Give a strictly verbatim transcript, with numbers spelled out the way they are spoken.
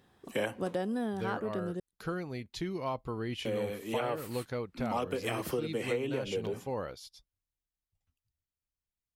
Ja. Hvordan uh, har du det med det? Currently two operational uh, fire lookout towers in the Cleveland National Forest.